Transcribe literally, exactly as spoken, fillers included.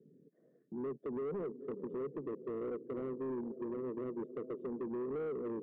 molto bene, ho fatto questo perché era di più o meno vista facendo bene